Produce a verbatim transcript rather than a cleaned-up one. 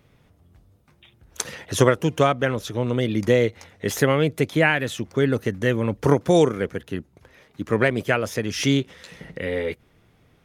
E soprattutto abbiano, secondo me, le idee estremamente chiare su quello che devono proporre, perché i problemi che ha la Serie C, eh,